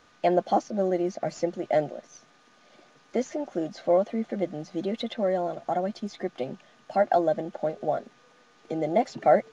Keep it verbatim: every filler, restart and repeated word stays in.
and the possibilities are simply endless. This concludes four oh three Forbidden's video tutorial on AutoIT scripting, part eleven point one. In the next part,